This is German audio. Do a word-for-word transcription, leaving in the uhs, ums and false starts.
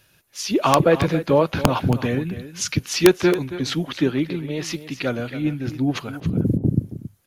Sie arbeitete dort nach Modellen, skizzierte und besuchte regelmäßig die Galerien des Louvre.